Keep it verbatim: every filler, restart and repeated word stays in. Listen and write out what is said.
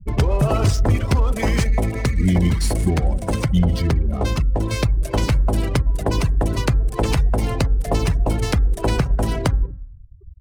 Remix for D J